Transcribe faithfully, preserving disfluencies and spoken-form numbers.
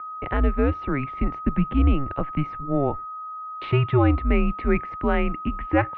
anniversary since the beginning of this war. She joined me to explain exactly